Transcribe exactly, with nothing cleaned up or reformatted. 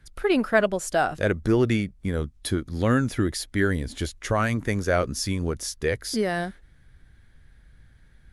It's pretty incredible stuff. That ability, you know, to learn through experience, just trying things out and seeing what sticks. Yeah.